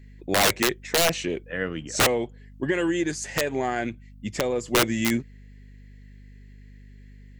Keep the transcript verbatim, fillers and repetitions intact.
like it, trash it. There we go. So we're going to read this headline. You tell us whether you